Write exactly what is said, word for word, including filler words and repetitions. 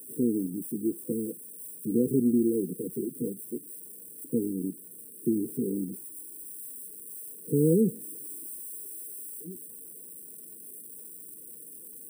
training. You should just start. Go ahead and be late if that's what it takes to spend to your food. Okay?